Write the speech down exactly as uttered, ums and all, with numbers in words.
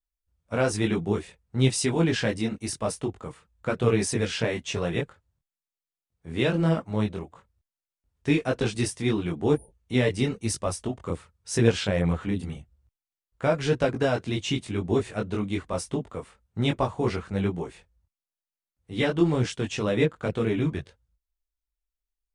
Разве любовь не всего лишь один из поступков, которые совершает человек? Верно, мой друг. Ты отождествил любовь и один из поступков, совершаемых людьми. Как же тогда отличить любовь от других поступков, не похожих на любовь? Я думаю, что человек, который любит,